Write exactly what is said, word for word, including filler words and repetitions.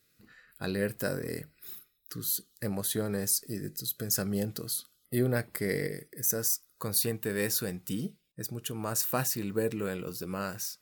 alerta de tus emociones y de tus pensamientos, y una que estás consciente de eso en ti, es mucho más fácil verlo en los demás.